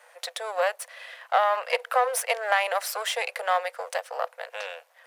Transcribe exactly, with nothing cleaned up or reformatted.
to do with, um, it comes in line of socio-economical development. Mm.